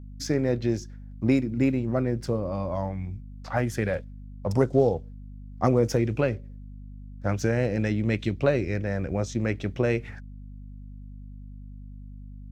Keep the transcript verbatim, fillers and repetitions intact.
sitting there just leading, leading, running into a, um, how you say that? A brick wall. I'm gonna tell you to play. You know what I'm saying? And then you make your play. And then once you make your play,